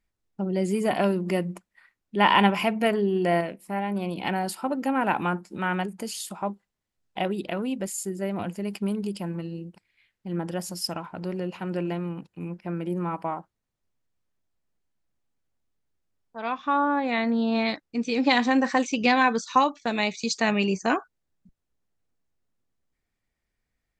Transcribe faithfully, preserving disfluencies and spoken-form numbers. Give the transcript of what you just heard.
طب لذيذة قوي بجد. لا انا بحب ال... فعلا يعني انا صحاب الجامعة لا ما, ما عملتش صحاب قوي قوي، بس زي ما قلت لك مين كان من ال- المدرسة الصراحة، دول الحمد لله م- مكملين مع بعض. صراحة يعني انت يمكن عشان دخلتي الجامعة بصحاب فما عرفتيش تعملي، صح؟